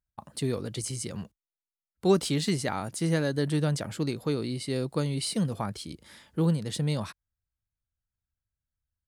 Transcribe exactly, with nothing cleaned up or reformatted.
就有了这期节目。不过提示一下啊，接下来的这段讲述里会有一些关于性的话题，如果你的身边有孩